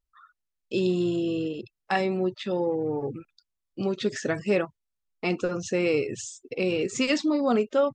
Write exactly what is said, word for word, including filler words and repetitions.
y hay mucho, mucho extranjero. Entonces, eh, sí es muy bonito,